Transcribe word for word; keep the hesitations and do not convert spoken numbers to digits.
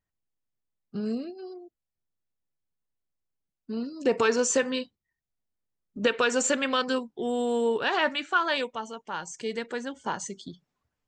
Hum, hum, depois você me, depois você me manda o, é, me fala aí o passo a passo, que aí depois eu faço aqui.